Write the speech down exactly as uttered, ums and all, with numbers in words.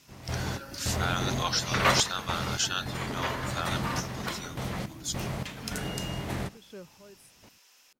فرق آشنا داشتن برداشتن توی فرق میتونی